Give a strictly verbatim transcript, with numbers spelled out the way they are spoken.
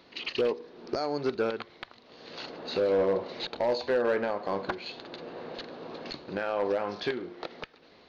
So that one's a dud. So all spare right now conquers. Now round two.